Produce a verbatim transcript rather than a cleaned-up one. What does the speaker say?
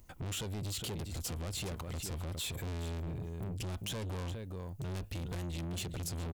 Muszę wiedzieć, kiedy pracować, jak pracować, dlaczego lepiej będzie mi się pracowało